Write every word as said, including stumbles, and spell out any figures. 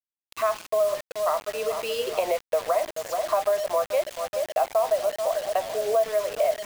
cash flow of the property would be, and if the rent cover the mortgage, that's all they look for. That's literally it.